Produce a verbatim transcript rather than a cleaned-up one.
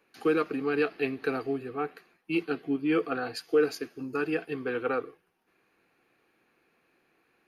Escuela primaria en Kragujevac y acudió a la escuela secundaria en Belgrado.